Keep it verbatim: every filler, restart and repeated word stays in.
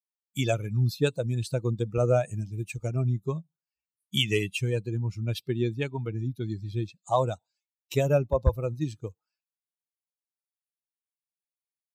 y la renuncia también está contemplada en el derecho canónico y de hecho ya tenemos una experiencia con Benedicto dieciséis. Ahora, ¿qué hará el Papa Francisco?